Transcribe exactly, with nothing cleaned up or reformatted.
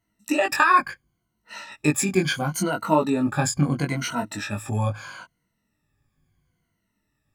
Der Tag! Er zieht den schwarzen Akkordeonkasten unter dem Schreibtisch hervor